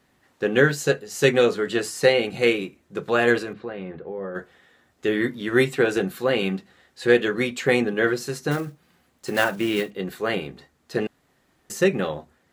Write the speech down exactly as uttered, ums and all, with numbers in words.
The nerve signals were just saying, hey, the bladder's inflamed or the urethra is inflamed, so we had to retrain the nervous system to not be inflamed, to signal